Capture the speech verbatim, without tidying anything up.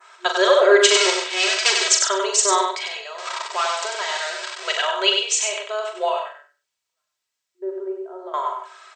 A little urchin would pant in his pony's long tail, while the latter, with only his head above water, lively along.